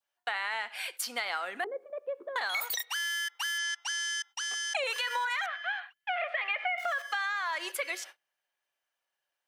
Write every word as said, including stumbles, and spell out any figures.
아, 지나야 얼마나 지났겠어요? 이게 뭐야? 세상에 페퍼 아빠, 이 책을